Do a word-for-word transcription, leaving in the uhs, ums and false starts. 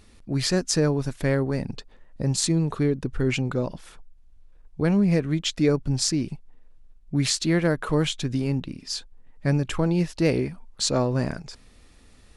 We set sail with a fair wind, and soon cleared the Persian Gulf. When we had reached the open sea, we steered our course to the Indies, and the twentieth day saw land.